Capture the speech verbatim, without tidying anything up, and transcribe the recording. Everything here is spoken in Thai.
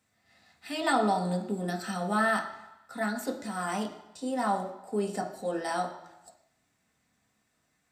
ให้เราลองนึกดูนะคะว่าครั้งสุดท้ายที่เราคุยกับคนแล้ว